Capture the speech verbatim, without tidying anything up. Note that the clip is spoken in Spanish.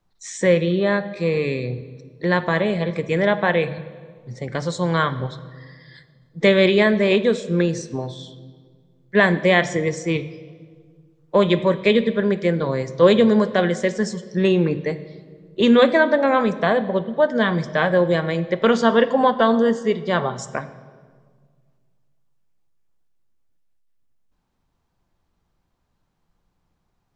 sería que la pareja, el que tiene la pareja, en este caso son ambos, deberían de ellos mismos plantearse y decir, oye, ¿por qué yo estoy permitiendo esto? Ellos mismos establecerse sus límites. Y no es que no tengan amistades, porque tú puedes tener amistades, obviamente, pero saber cómo hasta dónde decir ya basta.